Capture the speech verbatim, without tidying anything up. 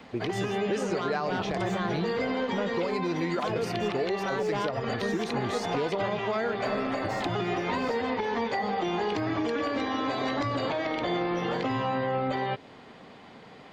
I mean, this is this is a reality check for me. Going into the new year, I have some goals, I have things I want to pursue, some new skills I want to acquire.